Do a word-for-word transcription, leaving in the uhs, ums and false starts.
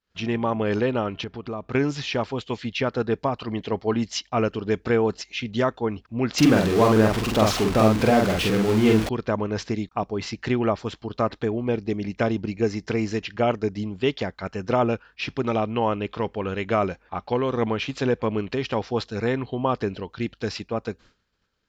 Ginei mamă Elena a început la prânz și a fost oficiată de patru mitropoliți alături de preoți și diaconi. Mulțimea de oameni a putut asculta întreaga ceremonie în curtea mănăstirii. Apoi sicriul a fost purtat pe umeri de militarii brigăzii treizeci gardă din vechea catedrală și până la noua necropolă regală. Acolo rămășițele pământești au fost reînhumate într-o criptă situată